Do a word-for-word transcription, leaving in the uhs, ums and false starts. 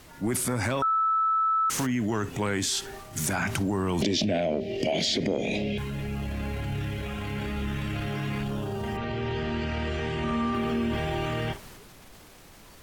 With the hell-free workplace, that world is now possible.